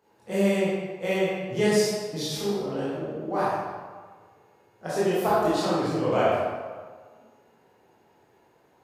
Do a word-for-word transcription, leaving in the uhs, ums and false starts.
And, and yes, it's true. I'm like, why? I said, in fact, the chunk is in the Bible.